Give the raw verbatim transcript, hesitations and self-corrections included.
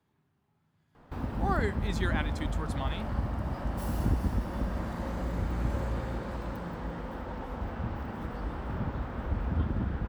Or is your attitude towards money?